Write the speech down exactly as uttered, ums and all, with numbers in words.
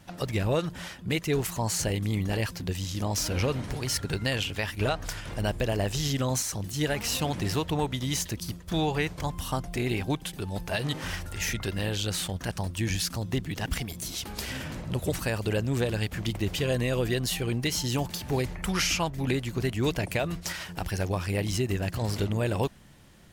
Haute-Garonne, Météo France a émis une alerte de vigilance jaune pour risque de neige verglas. Un appel à la vigilance en direction des automobilistes qui pourraient emprunter les routes de montagne. Des chutes de neige sont attendues jusqu'en début d'après-midi. Nos confrères de la Nouvelle République des Pyrénées reviennent sur une décision qui pourrait tout chambouler du côté du Haut-Acam. Après avoir réalisé des vacances de Noël